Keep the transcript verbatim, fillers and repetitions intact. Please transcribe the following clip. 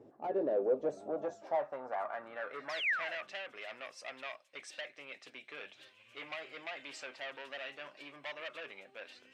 I don't know. We'll just we'll just try things out, and you know, it might turn out terribly. I'm not I'm not expecting it to be good. It might it might be so terrible that I don't even bother uploading it. But